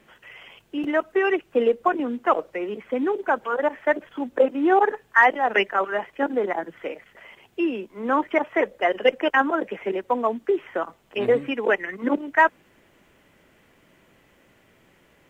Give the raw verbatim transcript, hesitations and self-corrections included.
Y lo peor es que le pone un tope, dice, nunca podrá ser superior a la recaudación del ANSES. Y no se acepta el reclamo de que se le ponga un piso. Uh-huh. Es decir, bueno, nunca